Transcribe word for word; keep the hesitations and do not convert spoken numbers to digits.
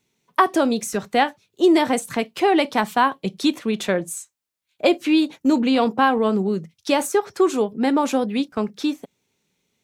atomique sur Terre, il ne resterait que les cafards et Keith Richards. Et puis, n'oublions pas Ron Wood, qui assure toujours, même aujourd'hui, quand Keith